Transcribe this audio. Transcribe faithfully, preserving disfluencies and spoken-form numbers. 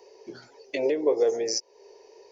Indi mbogamizi